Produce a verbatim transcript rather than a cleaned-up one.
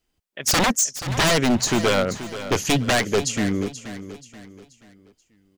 And so let's dive into the the feedback that you